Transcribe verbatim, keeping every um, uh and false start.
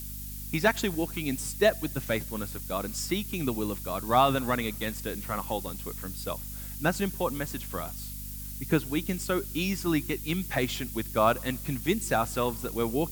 He's actually walking in step with the faithfulness of God and seeking the will of God rather than running against it and trying to hold on to it for himself. And that's an important message for us because we can so easily get impatient with God and convince ourselves that we're walking